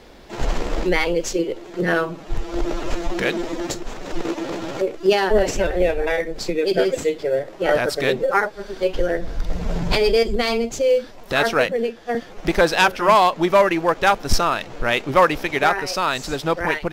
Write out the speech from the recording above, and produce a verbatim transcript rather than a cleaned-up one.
Magnitude, no. Good. It, yeah, no, so yeah, the magnitude is perpendicular. Is, yeah, that's good. Are perpendicular. And it is magnitude? That's right. Because after all, we've already worked out the sign, right? We've already figured right. out the sign, so there's no right. point putting